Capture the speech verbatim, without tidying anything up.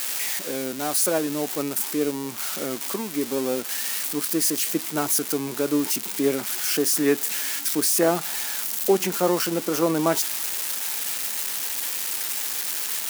на Australian Open в первом круге было в две тысячи пятнадцатом году, теперь шесть лет спустя. Очень хороший напряженный матч.